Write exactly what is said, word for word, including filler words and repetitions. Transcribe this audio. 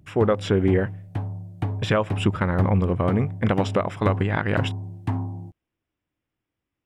voordat ze weer zelf op zoek gaan naar een andere woning. En dat was de afgelopen jaren juist.